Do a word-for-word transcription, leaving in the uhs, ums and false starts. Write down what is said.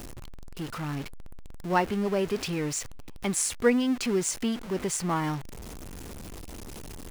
he cried, wiping away the tears and springing to his feet with a smile.